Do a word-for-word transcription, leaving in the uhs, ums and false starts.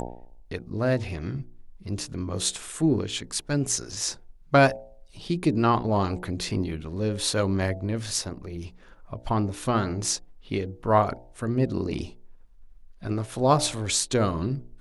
It led him into the most foolish expenses. But he could not long continue to live so magnificently upon the funds he had brought from Italy, and the philosopher's stone,